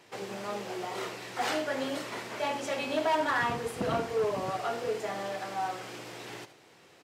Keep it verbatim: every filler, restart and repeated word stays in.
none होला तै पनि त्यहाँ पछाडी नेपालमा आएपछि अर्को अर्को एकजना